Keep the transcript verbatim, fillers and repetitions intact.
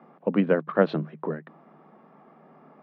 I'll be there presently, Greg.